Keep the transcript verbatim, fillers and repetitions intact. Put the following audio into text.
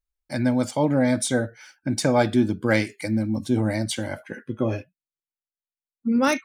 and then withhold her answer until I do the break, and then we'll do her answer after it. But go ahead. My